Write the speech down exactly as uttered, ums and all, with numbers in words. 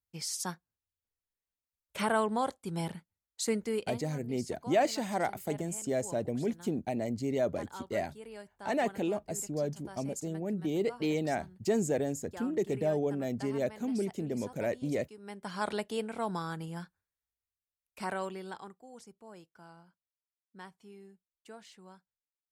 Mortimerissa. Carol Mortimer syntyi a jihar Neja. Ya shahara a fagen siyasa da mulkin a Najeriya baki ɗaya. Ana kallon Asiwaju a matsayin wanda ya daɗe yana jan zarensa tun daga dawowar Najeriya kan mulkin demokaradiyya. Harlekin romaania. Carolilla on kuusi poikaa. Matthew, Joshua